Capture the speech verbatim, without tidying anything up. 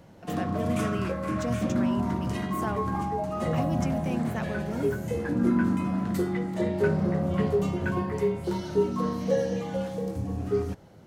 that really, really just drained me. And so I would do things that were really...